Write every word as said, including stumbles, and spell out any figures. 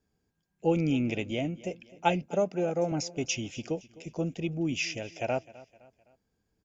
Ogni ingrediente ha il proprio aroma specifico che contribuisce al carattere